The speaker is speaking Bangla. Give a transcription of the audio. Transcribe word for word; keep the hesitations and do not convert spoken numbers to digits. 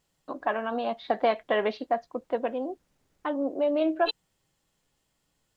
কারণ আমি একসাথে একটার বেশি কাজ করতে পারিনি। আর মেন